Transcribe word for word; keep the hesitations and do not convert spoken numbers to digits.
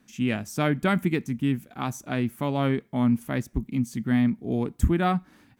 year. So don't forget to give us a follow on Facebook, Instagram, or Twitter.